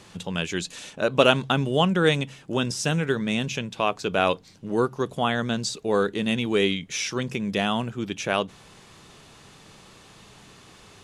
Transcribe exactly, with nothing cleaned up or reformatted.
measures. Uh, but I'm I'm wondering, when Senator Manchin talks about work requirements or in any way shrinking down who the child